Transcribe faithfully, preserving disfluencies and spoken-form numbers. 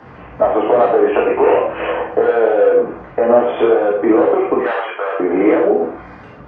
Να σας πω ένα περιστατικό. Ε, ένας ε, πιλότος που διάβασε τα βιβλία μου